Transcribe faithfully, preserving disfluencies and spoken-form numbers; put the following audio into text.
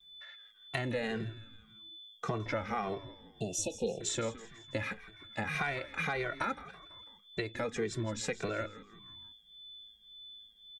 and then contra how uh, secular. So the uh, high, higher up, the culture is more secular.